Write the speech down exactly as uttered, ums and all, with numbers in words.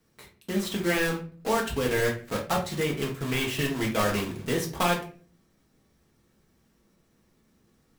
Instagram, or Twitter for up-to-date information regarding this podcast